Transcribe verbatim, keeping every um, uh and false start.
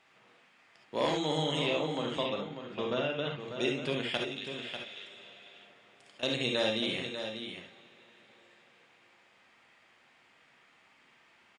وأمه هي أم الفضل لبابة بنت الحارث الهلالية.